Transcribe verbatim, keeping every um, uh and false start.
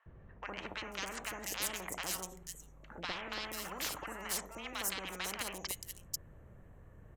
Und ich bin ganz, ganz ehrlich, also bei meinen Wunschkunden ist niemand, der die Mentalität